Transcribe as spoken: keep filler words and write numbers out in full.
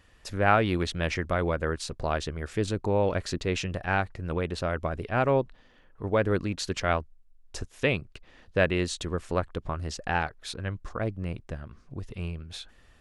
Its value is measured by whether it supplies a mere physical excitation to act in the way desired by the adult, or whether it leads the child to think, that is, to reflect upon his acts and impregnate them with aims.